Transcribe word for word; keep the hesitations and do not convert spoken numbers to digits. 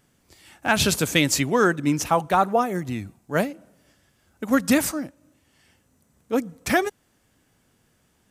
That's just a fancy word. It means how God wired you, right? Like we're different. Like Timothy.